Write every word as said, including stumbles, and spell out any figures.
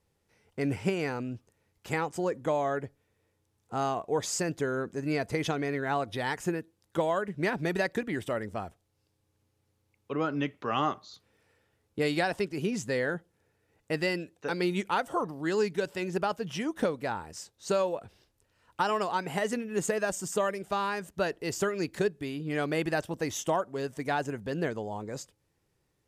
and Ham, Council at guard uh, or center. Then you have Tayshaun Manning or Alec Jackson at guard. Yeah, maybe that could be your starting five. What about Nick Brahms? Yeah, you got to think that he's there. And then, I mean, you, I've heard really good things about the JUCO guys. So, I don't know. I'm hesitant to say that's the starting five, but it certainly could be. You know, maybe that's what they start with, the guys that have been there the longest.